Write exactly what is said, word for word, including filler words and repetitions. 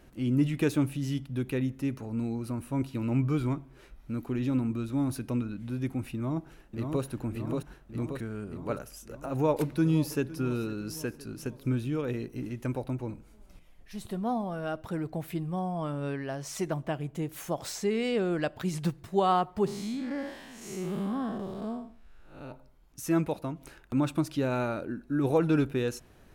et une éducation physique de qualité pour nos enfants qui en ont besoin. Nos collégiens en ont besoin en ces temps de, de déconfinement et post-confinement. Donc euh, voilà, avoir obtenu cette, euh, cette, cette mesure est, est, est important pour nous. Justement, euh, après le confinement, euh, la sédentarité forcée, euh, la prise de poids possible... C'est important. Moi, je pense qu'il y a le rôle de l'E P S.